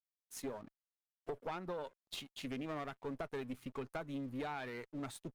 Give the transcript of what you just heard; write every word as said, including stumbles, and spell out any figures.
o quando ci, ci venivano raccontate le difficoltà di inviare una, stu-